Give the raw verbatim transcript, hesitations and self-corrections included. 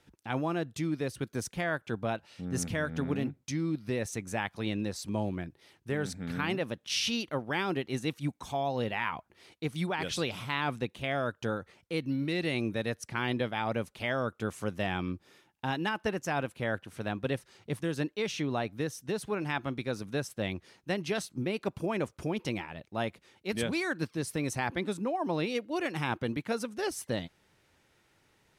I want to do this with this character, but this mm-hmm. character wouldn't do this exactly in this moment. There's mm-hmm. kind of a cheat around it is if you call it out. If you actually yes. have the character admitting that it's kind of out of character for them. Uh, not that it's out of character for them, but if if there's an issue like this, this wouldn't happen because of this thing, then just make a point of pointing at it. Like, it's yes. weird that this thing is happening because normally it wouldn't happen because of this thing.